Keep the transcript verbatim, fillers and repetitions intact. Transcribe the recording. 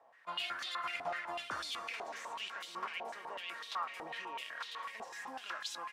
You get to sleep at night so very far from here, and snuggle up so